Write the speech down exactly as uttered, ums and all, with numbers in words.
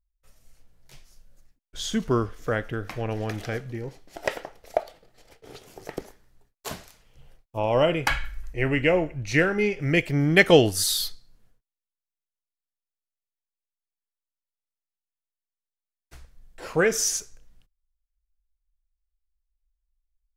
super fractor one oh one type deal. Alrighty, here we go. Jeremy McNichols. Chris